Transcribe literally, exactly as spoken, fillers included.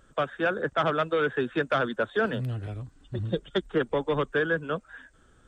espacial estás hablando de seiscientas habitaciones, no, claro. uh-huh. que, que pocos hoteles, ¿no?